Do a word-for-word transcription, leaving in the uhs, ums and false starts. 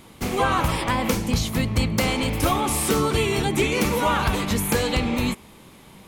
Avec tes cheveux d'ébène et ton sourire d'ivoire, je serai musicien.